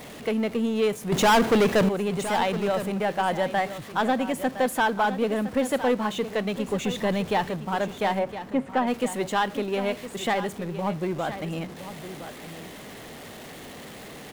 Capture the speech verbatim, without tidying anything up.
कहीं ना कहीं ये इस विचार को लेकर हो रही है जिसे आइडिया ऑफ इंडिया कहा जाता है। आज़ादी के सत्तर साल बाद भी अगर हम फिर से परिभाषित करने की कोशिश कर रहे हैं कि आखिर भारत क्या है, किसका है, किस विचार के लिए है, तो शायद इसमें भी बहुत बुरी बात नहीं है।